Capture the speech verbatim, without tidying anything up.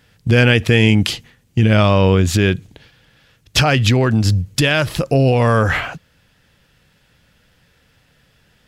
Then I think, you know, is it Ty Jordan's death or